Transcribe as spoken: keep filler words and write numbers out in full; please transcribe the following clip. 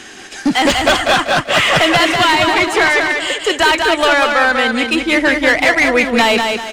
And, and that's why we turn to Doctor Laura Berman. You can hear her here every weeknight